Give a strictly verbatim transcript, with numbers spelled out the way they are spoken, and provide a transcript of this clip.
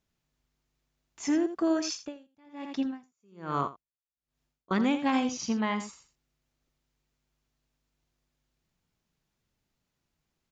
通行していただきますよう、お願いします。